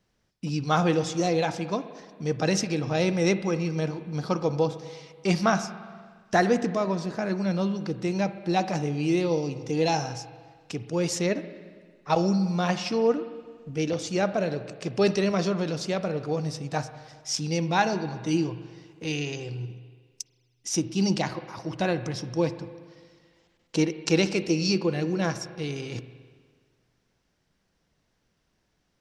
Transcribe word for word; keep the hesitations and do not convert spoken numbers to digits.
y más velocidad de gráficos, me parece que los A M D pueden ir mejor con vos. Es más, tal vez te pueda aconsejar alguna notebook que tenga placas de video integradas, que puede ser aún mayor velocidad para lo que, que pueden tener mayor velocidad para lo que vos necesitas. Sin embargo, como te digo, eh, se tienen que ajustar al presupuesto. ¿Querés que te guíe con algunas eh,